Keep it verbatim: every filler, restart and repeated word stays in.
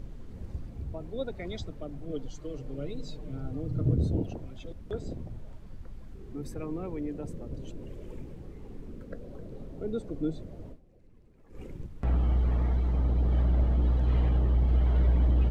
Погода, конечно, подводит, что уж говорить. Ну вот какое-то солнышко началось, но все равно его недостаточно. Пойду скупнусь.